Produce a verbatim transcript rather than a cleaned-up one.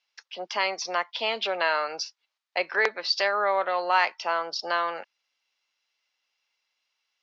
contains nicandronones, a group of steroidal lactones known